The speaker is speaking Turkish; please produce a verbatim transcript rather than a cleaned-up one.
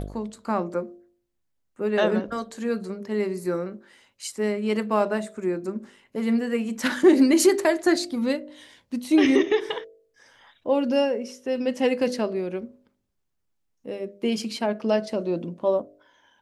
koltuk aldım. Böyle önüne Evet. oturuyordum televizyonun. İşte yere bağdaş kuruyordum. Elimde de gitar Neşet Ertaş gibi bütün gün orada işte Metallica çalıyorum. Ee, değişik şarkılar çalıyordum falan.